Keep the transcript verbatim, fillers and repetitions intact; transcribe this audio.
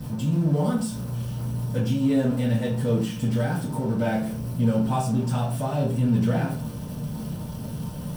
do you want a G M and a head coach to draft a quarterback, you know, possibly top five in the draft?